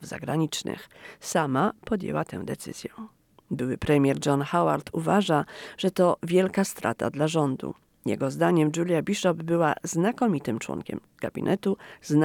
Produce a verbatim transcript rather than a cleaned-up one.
zagranicznych, sama podjęła tę decyzję. Były premier John Howard uważa, że to wielka strata dla rządu. Jego zdaniem Julia Bishop była znakomitym członkiem gabinetu,